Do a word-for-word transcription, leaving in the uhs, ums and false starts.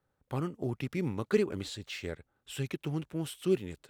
پنن O T P مہٕ کٔرو أمس سۭتۍ شیر۔ سُہ ہیٚکہ تہنٛد پونٛسہٕ ژوٗرِ نِتھ۔